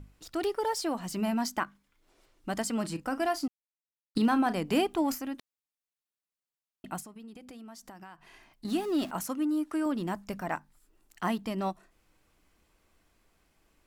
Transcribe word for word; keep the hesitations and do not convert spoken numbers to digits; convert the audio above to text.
一人暮らしを始めました。私も実家暮らし、今までデートをすると遊びに出ていましたが、家に遊びに行くようになってから相手の